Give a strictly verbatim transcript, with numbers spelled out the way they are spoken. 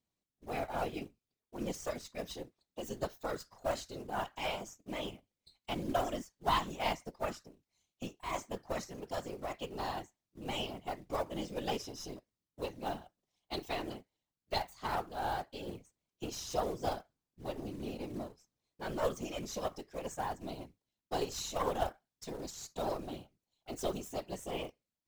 Where are you? When you search scripture, this is the first question God asked man. And notice why he asked the question. He asked the question because he recognized man had broken his relationship with God. And family, that's how God is. He shows up when we need him most. Now notice he didn't show up to criticize man, but he showed up to restore man. And so he simply said,